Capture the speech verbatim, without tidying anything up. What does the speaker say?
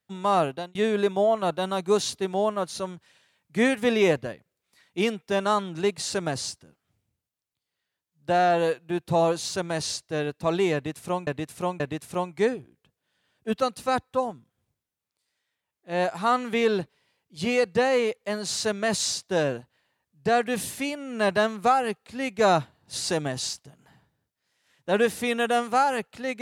sommar, den juli månad, den augusti månad som Gud vill ge dig. Inte en andlig semester. Där du tar semester, tar ledigt från, ledigt från, ledigt från Gud. Utan tvärtom. Eh, han vill ge dig en semester där du finner den verkliga semestern. Där du finner den verkliga